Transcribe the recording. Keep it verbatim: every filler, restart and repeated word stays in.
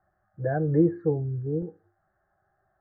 dan di sumbu